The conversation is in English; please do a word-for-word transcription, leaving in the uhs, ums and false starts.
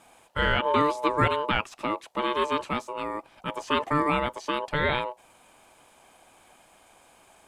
And there's the running backs coach, but it is interesting they're at the same program at the same time.